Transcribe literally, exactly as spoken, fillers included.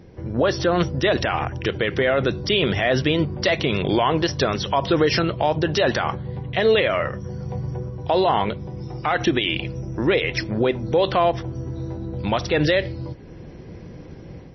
Western Delta. To prepare, the team has been taking long-distance observation of the delta and layer along R two B ridge with both of Must-Chem Z